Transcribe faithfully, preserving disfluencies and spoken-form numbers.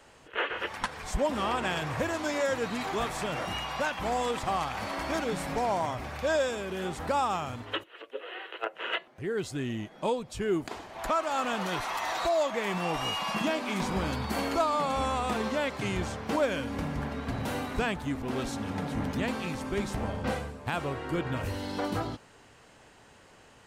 Swung on and hit in the air to deep left center. That ball is high. It is far. It is gone. Here's the oh two. Cut on and missed. Ball game over. Yankees win. The Yankees win. Thank you for listening to Yankees Baseball. Have a good night.